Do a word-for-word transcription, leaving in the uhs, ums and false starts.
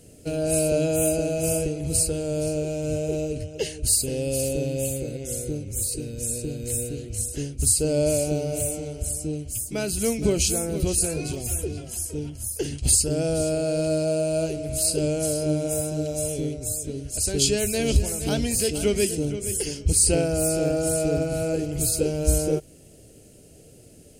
مظلوم کشتن تو سنجان حسین حسین اصلا شعر نمیخونم همین ذکر رو بگیم حسین حسین